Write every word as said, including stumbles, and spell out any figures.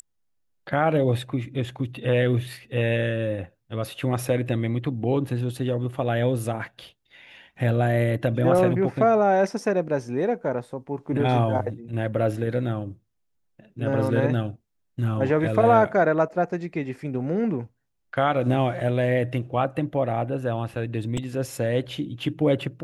Cara, eu escutei, eu, escute- é, eu, é, eu assisti uma série também muito boa, não sei se você já ouviu falar, é Ozark. Ela é também uma Já série um ouviu pouco. falar? Essa série é brasileira, cara? Só por Não, curiosidade. não é brasileira, não. Não é Não, brasileira, né? não. Mas Não, já ouvi ela falar, é. cara. Ela trata de quê? De fim do mundo? Cara, não, ela é, tem quatro temporadas, é uma série de dois mil e dezessete, e dezessete, e tipo, é tipo